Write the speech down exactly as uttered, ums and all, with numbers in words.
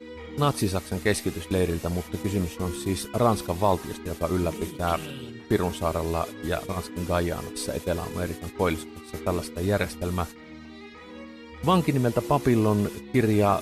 Natsi-Saksan keskitysleiriltä, mutta kysymys on siis Ranskan valtiosta, joka ylläpitää Pirunsaarella ja Ranskan Guyanassa Etelä-Amerikan koilliskunnassa tällaista järjestelmää. Vanki nimeltä Papillon kirja